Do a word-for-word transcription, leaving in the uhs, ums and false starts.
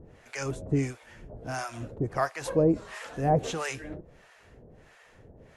goes to um, to carcass weight. It actually